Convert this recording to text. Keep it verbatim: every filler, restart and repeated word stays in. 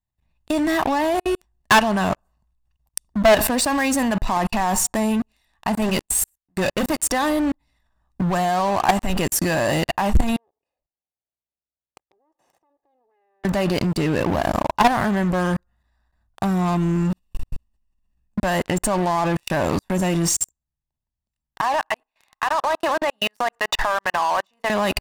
in that way. I don't know. But for some reason, the podcast thing, I think it's good. If it's done well, I think it's good. I think they didn't do it well. I don't remember, um, but it's a lot of shows where they just, I don't, I don't like it when they use, like, the terminology. They're like,